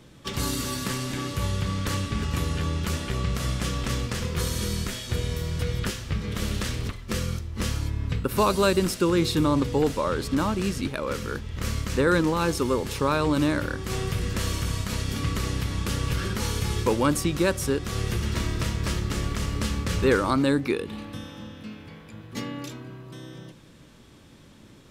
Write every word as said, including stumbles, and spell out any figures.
The fog light installation on the Bull Bar is not easy, however. Therein lies a little trial and error. But once he gets it, they're on their good.